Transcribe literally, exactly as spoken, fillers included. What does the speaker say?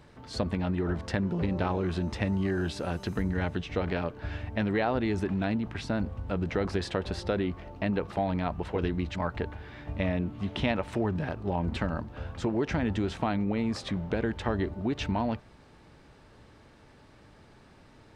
something on the order of ten billion dollars in ten years uh, to bring your average drug out. And the reality is that ninety percent of the drugs they start to study end up falling out before they reach market. And you can't afford that long term. So what we're trying to do is find ways to better target which molecule